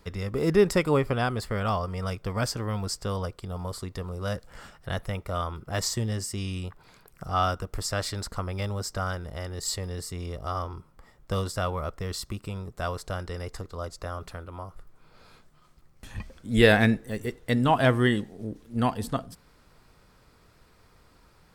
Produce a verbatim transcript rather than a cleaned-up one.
It did, but it didn't take away from the atmosphere at all. I mean, like the rest of the room was still like, you know, mostly dimly lit. And I think um, as soon as the uh, the processions coming in was done, and as soon as the um, those that were up there speaking that was done, then they took the lights down, turned them off. Yeah, and and not every not it's not